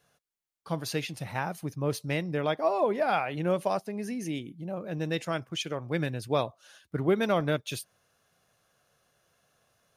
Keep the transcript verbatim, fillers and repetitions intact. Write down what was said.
conversation to have with most men. They're like, oh yeah, you know, fasting is easy, you know, and then they try and push it on women as well. But women are not just